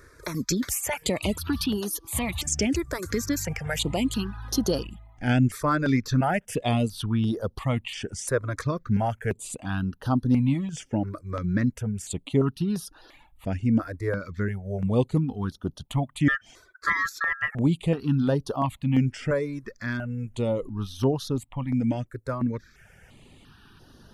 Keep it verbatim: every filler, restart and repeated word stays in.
and deep sector expertise. Search Standard Bank Business and Commercial Banking today. And finally tonight, as we approach seven o'clock, markets and company news from Momentum Securities. Fahima Adia, a very warm welcome. Always good to talk to you. Weaker in late afternoon trade and uh, resources pulling the market down. What?